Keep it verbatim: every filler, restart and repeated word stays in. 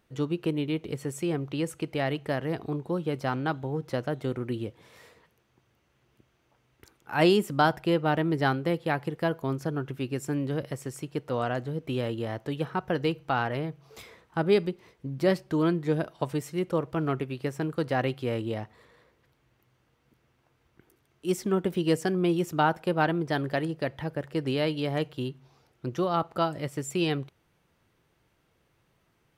जो भी candidate SSC MTS की तैयारी कर रहे हैं उनको यह जानना बहुत ज़्यादा ज़रूरी है। आइए इस बात के बारे में जानते हैं कि आखिरकार कौन सा नोटिफिकेशन जो है एसएससी के द्वारा जो है दिया गया है। तो यहाँ पर देख पा रहे हैं अभी अभी जस्ट तुरंत जो है ऑफिशियली तौर पर नोटिफिकेशन को जारी किया गया। इस नोटिफिकेशन में इस बात के बारे में जानकारी इकट्ठा करके दिया गया है कि जो आपका एसएससी एम